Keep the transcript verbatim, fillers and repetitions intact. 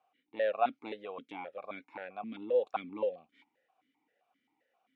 ได้รับประโยชน์จากราคาน้ำมันโลกต่ำลง